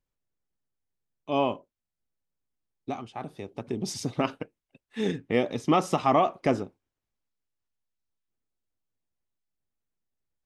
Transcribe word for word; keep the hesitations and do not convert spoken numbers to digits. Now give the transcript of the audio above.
اه لا مش عارف هي بتاعت ايه بس صراحة. هي اسمها الصحراء كذا.